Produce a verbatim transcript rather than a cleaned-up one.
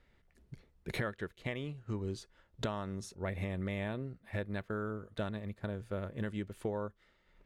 The character of Kenny, who was Don's right-hand man, had never done any kind of uh, interview before.